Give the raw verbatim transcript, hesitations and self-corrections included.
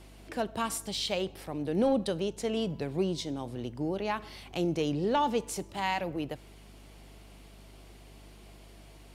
Pasta shape from the north of Italy, the region of Liguria, and they love it to pair with a